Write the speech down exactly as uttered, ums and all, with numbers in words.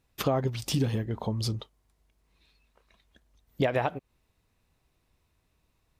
Frage, wie die dahergekommen sind. Ja, wir hatten